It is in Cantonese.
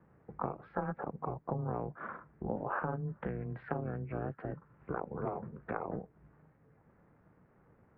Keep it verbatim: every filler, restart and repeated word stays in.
角沙頭角公路禾坑段收養咗一隻流浪狗。